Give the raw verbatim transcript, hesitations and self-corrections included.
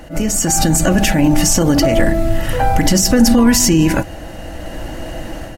The assistance of a trained facilitator. Participants will receive a